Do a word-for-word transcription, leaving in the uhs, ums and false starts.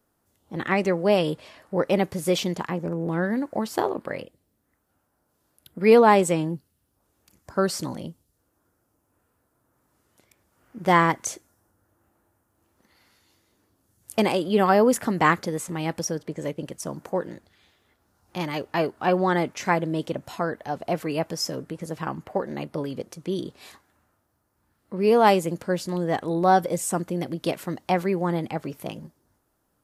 And either way, we're in a position to either learn or celebrate. Realizing personally that, and I, you know, I always come back to this in my episodes because I think it's so important. And I, I, I want to try to make it a part of every episode because of how important I believe it to be. Realizing personally that love is something that we get from everyone and everything.